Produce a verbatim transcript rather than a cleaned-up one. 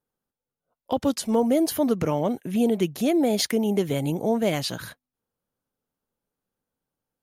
Op it moment fan de brân wiene der gjin minsken yn de wenning oanwêzich.